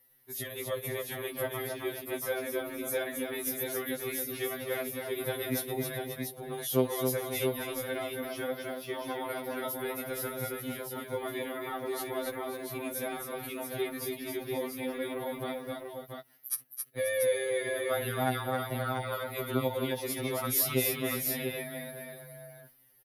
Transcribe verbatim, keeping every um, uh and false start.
di qualche regione in capace di utilizzare ed analizzare gli avanzi terroristici organici che l'Italia dispone, non solo la Sardegna, lo Sperano, che ho lavorato nella splendida Sardegna, dopo aver amato le squadre iniziato, chi non crede se chi si oppone all'Europa. E Maglia, Maglia, Maglia, e Gloria ci scrivono assieme,